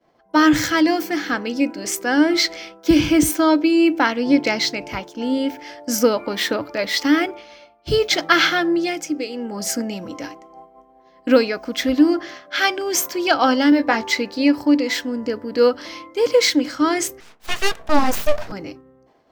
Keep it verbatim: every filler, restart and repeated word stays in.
برخلاف همه دوستاش که حسابی برای جشن تکلیف ذوق و شوق داشتن، هیچ اهمیتی به این موضوع نمیداد. رویا کوچولو هنوز توی عالم بچگی خودش مونده بود و دلش میخواست فقط بازی کنه.